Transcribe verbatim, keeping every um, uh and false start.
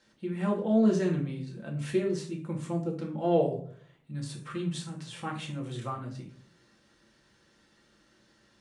He beheld all his enemies and fearlessly confronted them all in a supreme satisfaction of his vanity.